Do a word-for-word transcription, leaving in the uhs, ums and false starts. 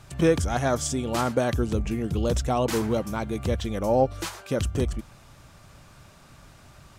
picks. I have seen linebackers of Junior Galette's caliber who have not good catching at all catch picks